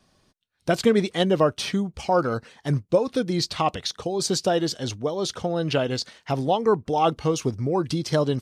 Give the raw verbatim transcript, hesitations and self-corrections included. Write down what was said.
That's going to be the end of our two-parter, and both of these topics, cholecystitis as well as cholangitis, have longer blog posts with more detailed information